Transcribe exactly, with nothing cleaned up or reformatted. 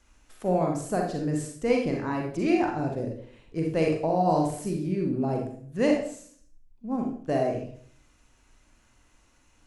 form such a mistaken idea of it if they all see you like this, won't they?